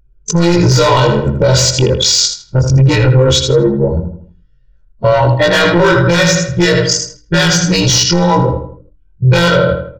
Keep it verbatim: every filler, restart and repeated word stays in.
Please design the best gifts. That's the beginning of verse thirty-one. Um, and that word best gifts, best means stronger, better,